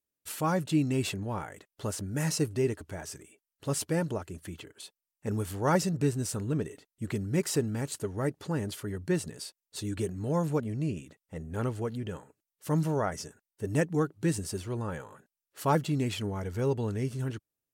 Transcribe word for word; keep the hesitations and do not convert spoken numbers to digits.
five G nationwide, plus massive data capacity, plus spam blocking features. And with Verizon Business Unlimited, you can mix and match the right plans for your business so you get more of what you need and none of what you don't. From Verizon, the network businesses rely on. five G nationwide, available in eighteen hundred